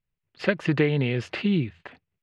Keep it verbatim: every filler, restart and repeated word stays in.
Sexydaneous teeth.